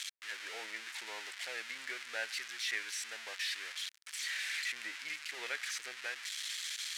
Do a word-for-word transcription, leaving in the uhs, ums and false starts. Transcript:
Yani bir on gün bir kullanalım. Yani Bingöl merkezin çevresinden başlıyor. Şimdi ilk olarak zaten ben